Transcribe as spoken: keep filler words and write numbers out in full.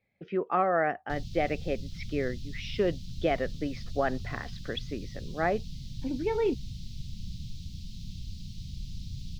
if you are a, a dedicated skier, you should get at least one pass per season, right? I really